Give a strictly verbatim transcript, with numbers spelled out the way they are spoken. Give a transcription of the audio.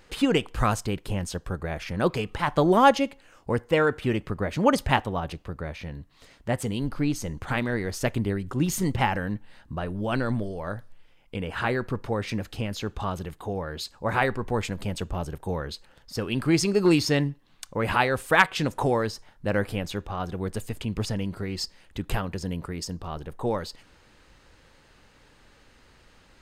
therapeutic prostate cancer progression. Okay, pathologic or therapeutic progression. What is pathologic progression? That's an increase in primary or secondary Gleason pattern by one or more in a higher proportion of cancer-positive cores, or higher proportion of cancer-positive cores. So increasing the Gleason, or a higher fraction of cores that are cancer-positive, where it's a fifteen percent increase to count as an increase in positive cores.